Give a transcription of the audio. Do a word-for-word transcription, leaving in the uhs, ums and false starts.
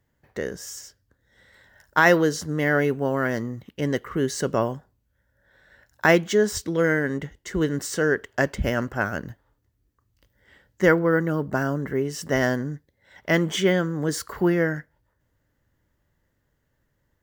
I was Mary Warren in the crucible. I just learned to insert a tampon. There were no boundaries then, and Jim was queer.